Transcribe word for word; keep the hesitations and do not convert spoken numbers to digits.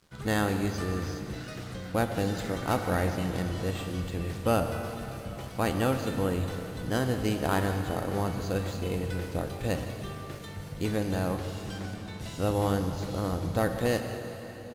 now uses weapons from Uprising in addition to his bow. Quite noticeably, none of these items are ones associated with Dark Pit, even though the ones, um, Dark Pit